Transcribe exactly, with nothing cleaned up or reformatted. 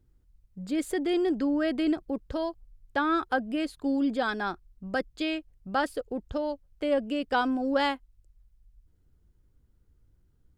जिस दिन दूए दिन उट्ठो तां अग्गे स्कूल जाना बच्चे बस उट्ठो ते अग्गे कम्म उ'ऐ